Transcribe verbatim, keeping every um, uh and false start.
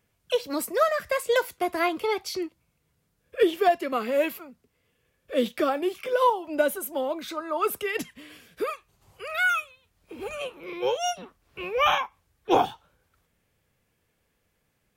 Ich muss nur noch das Luftbett reinquetschen. Ich werde dir mal helfen. Ich kann nicht glauben, dass es morgen schon losgeht.